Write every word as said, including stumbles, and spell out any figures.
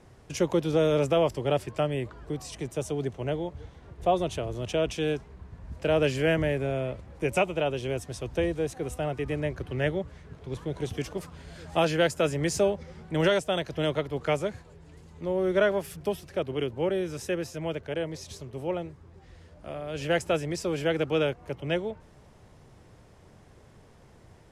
Човек, който раздава автографи там и които всички деца са луди по него, това означава. Означава, че трябва да живеем и да... Децата трябва да живеят с мисълта и да искат да станат един ден като него, като господин Христо Стоичков. Аз живях с тази мисъл. Не можах да стана като него, както казах, но играх в доста така добри отбори. За себе си, за моята кариера, мисля, че съм доволен. Живях с тази мисъл, живях да бъда като него.